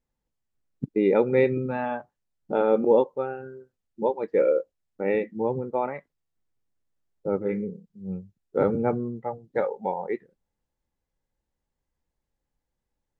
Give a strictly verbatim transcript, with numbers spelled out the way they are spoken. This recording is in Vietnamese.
Thì ông nên à, ờ, mua ốc à, mua ốc ngoài chợ, phải mua ốc nguyên con ấy, rồi phải ừ, rồi ông ngâm trong chậu bỏ ít